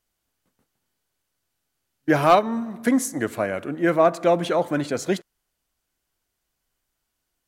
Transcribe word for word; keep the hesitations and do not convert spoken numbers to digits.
Wir haben Pfingsten gefeiert und ihr wart, glaube ich, auch, wenn ich das richtig